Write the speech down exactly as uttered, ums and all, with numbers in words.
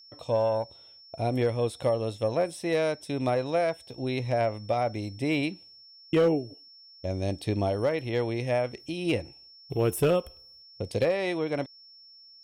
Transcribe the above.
Call. I'm your host, Carlos Valencia. To my left, we have Bobby D. Yo. And then to my right here, we have Ian. What's up? So today, we're going to